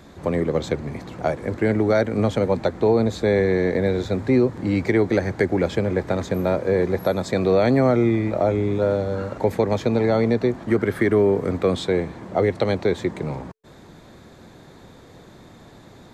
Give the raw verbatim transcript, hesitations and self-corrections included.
disponible para ser ministro. A ver, en primer lugar, no se me contactó en ese en ese sentido y creo que las especulaciones le están haciendo eh, le están haciendo daño al, a la conformación del gabinete. Yo prefiero entonces abiertamente decir que no.